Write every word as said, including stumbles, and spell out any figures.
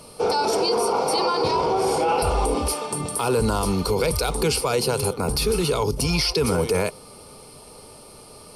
Da spielt Tillmann ja. Alle Namen korrekt abgespeichert hat natürlich auch die Stimme der